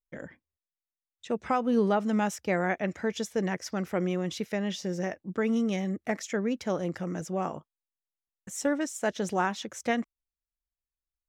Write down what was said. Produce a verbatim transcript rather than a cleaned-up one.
She'll probably love the mascara and purchase the next one from you when she finishes it, bringing in extra retail income as well. A service such as lash extension